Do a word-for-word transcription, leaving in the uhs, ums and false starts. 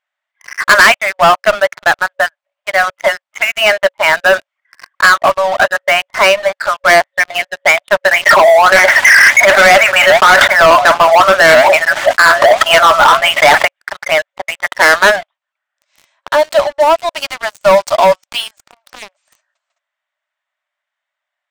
And I do welcome the commitment that, you know, to, to the independents, um, although, as I say, timely progress remains essential for these homeowners. They've already waited far too long, number one, on their appeals, and again on, on these ethics complaints to be determined. And what will be the result of these complaints?